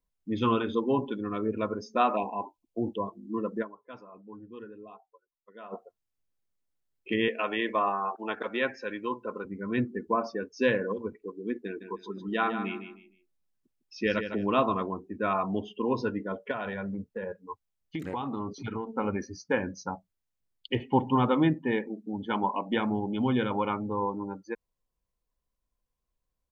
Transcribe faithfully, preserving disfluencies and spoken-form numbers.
mi sono reso conto di non averla prestata, a, appunto, a, noi l'abbiamo a casa al bollitore dell'acqua, calda, che aveva una capienza ridotta praticamente quasi a zero, perché ovviamente nel corso degli anni si era accumulata una quantità mostruosa di calcare all'interno, fin quando non si è rotta la resistenza. E fortunatamente, diciamo, abbiamo, mia moglie lavorando in un'azienda